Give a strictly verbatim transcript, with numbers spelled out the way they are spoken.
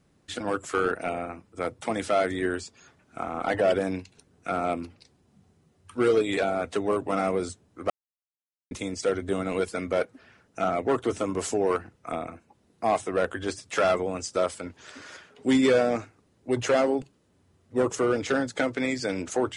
Worked for uh, about twenty-five years. Uh, I got in um, really uh, to work when I was about nineteen, started doing it with them, but uh, worked with them before uh, off the record just to travel and stuff. And we uh, would travel, work for insurance companies and Fortune